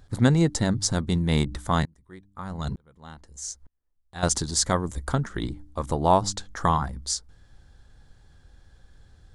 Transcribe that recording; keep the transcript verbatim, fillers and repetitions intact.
as many attempts have been made to find the great island of Atlantis as to discover the country of the lost tribes.